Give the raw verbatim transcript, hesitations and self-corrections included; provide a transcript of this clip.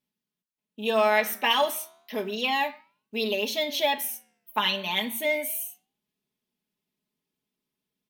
Your spouse, career, relationships, finances.